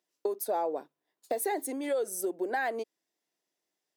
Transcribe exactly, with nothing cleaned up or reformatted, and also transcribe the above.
otu awa, pasentị mmiri ozuzo bụ naanị